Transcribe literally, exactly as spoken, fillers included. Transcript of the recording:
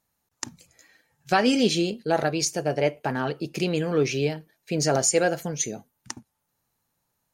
Va dirigir la Revista de Dret Penal i Criminologia fins a la seva defunció.